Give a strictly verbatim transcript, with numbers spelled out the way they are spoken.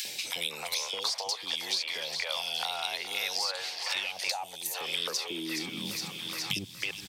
I mean, I mean close, close to two years, two years ago, ago uh, it was the opportunity for me to